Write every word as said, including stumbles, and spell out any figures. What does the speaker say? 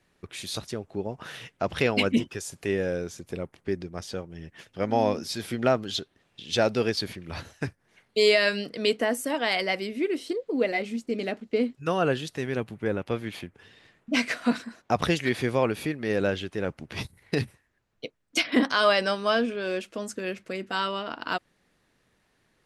Donc je suis sorti en courant. Après, on m'a dit que c'était euh, c'était la poupée de ma sœur, mais vraiment, ce film-là, je- j'ai adoré ce film-là. Mais, euh, mais ta sœur, elle avait vu le film ou elle a juste aimé la poupée? Non, elle a juste aimé la poupée, elle a pas vu le film. D'accord. Après, je lui ai fait voir le film et elle a jeté la poupée. Ah ouais, non, moi, je, je pense que je pourrais pas avoir.